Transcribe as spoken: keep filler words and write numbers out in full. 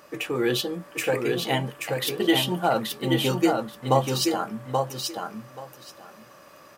for tourism, trekking, tourism, and trekking expedition and hubs in Gilgit, Baltistan, Baltistan, Baltistan.